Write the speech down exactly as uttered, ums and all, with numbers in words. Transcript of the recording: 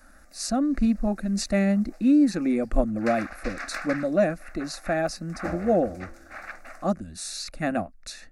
Some people can stand easily upon the right foot when the left is fastened to the wall. Others cannot.